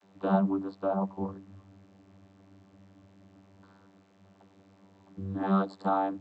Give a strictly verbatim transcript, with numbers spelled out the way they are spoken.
Done with the style chord. Now it's time